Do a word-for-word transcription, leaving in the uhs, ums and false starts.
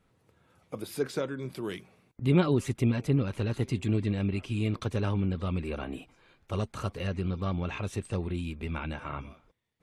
دماء ستمائة وثلاثة جنود أمريكيين قتلهم النظام الإيراني. تلطخت أيادي النظام والحرس الثوري بمعنى عام.